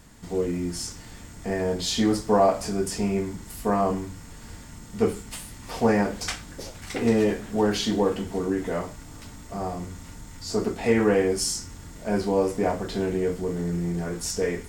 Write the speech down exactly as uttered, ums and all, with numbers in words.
employees, and she was brought to the team from the plant in, where she worked in Puerto Rico. Um, so the pay raise, as well as the opportunity of living in the United States,